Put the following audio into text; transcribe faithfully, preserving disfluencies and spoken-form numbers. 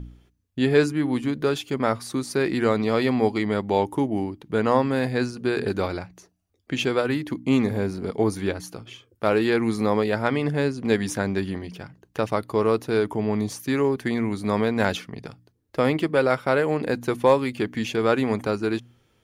یه حزبی وجود داشت که مخصوص ایرانی‌های مقیم باکو بود به نام حزب عدالت. پیشوری تو این حزب عضویت داشت. برای روزنامه همین حزب نویسندگی میکرد. تفکرات کمونیستی رو تو این روزنامه نشر میداد. تا اینکه بالاخره اون اتفاقی که پیشوری منتظرش